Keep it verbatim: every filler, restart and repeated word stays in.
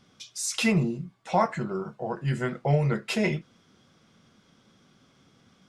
Skinny, popular, or even own a cape